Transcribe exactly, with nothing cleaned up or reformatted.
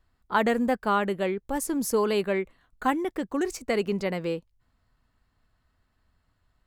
அடர்ந்த காடுகள், பசும் சோலைகள் கண்ணுக்கு குளிர்ச்சி தருகின்றனவே...